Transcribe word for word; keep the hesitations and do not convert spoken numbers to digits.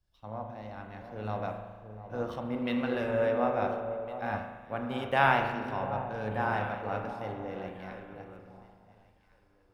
คำว่าพยายามเนี่ยคือเราแบบเออคอมมิตเมนต์มันเลยว่าแบบอ่ะวันนี้ได้คือขอแบบเออได้แบบร้อยเปอร์เซ็นต์เลยอะไรเงี้ย